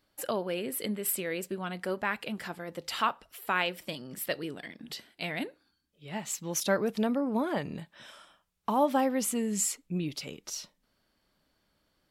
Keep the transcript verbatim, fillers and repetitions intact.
As always, in this series, we want to go back and cover the top five things that we learned. Erin? Yes, we'll start with number one. All viruses mutate.